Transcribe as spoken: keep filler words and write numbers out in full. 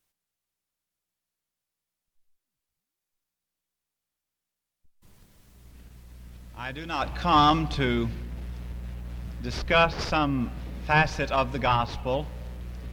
I do not come to discuss some facet of the gospel